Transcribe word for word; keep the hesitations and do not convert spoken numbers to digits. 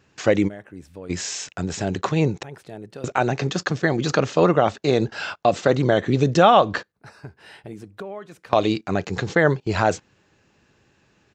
Freddie Mercury's voice and the sound of Queen. Thanks, Jen. It does. And I can just confirm, we just got a photograph in of Freddie Mercury, the dog. And he's a gorgeous collie. And I can confirm he has